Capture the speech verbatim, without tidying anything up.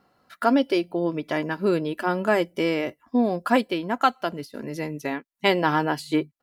深めていこうみたいな風に考えて、本を書いていなかったんですよね、全然。変な話。